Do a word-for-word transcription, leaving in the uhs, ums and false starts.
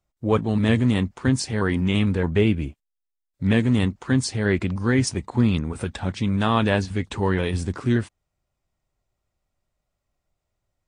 What will Meghan and Prince Harry name their baby? Meghan and Prince Harry could grace the Queen with a touching nod as Victoria is the clear